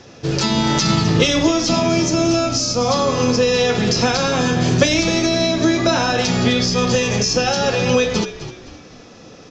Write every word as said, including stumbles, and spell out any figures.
It was always the love songs every time, made everybody feel something inside, and with the